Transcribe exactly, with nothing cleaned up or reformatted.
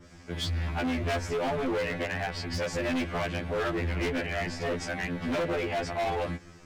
I mean, that's the only way you're going to have success in any project, wherever you live in the United States. I mean, nobody has all of